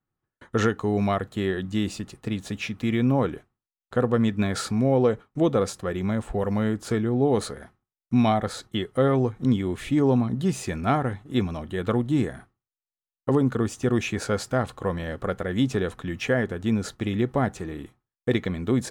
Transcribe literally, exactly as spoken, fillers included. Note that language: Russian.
ЖКУ марки десять тридцать четыре ноль. Карбамидные смолы, водорастворимые формы целлюлозы. Марс и Л, Ньюфилм, Диссинар и многие другие. В инкрустирующий состав, кроме протравителя, включают один из прилипателей. Рекомендуется